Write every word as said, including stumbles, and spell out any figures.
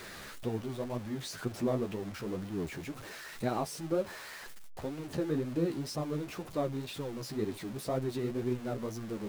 doğduğu zaman büyük sıkıntılarla doğmuş olabiliyor çocuk. Yani aslında konunun temelinde insanların çok daha bilinçli olması gerekiyor. Bu sadece ebeveynler bazında da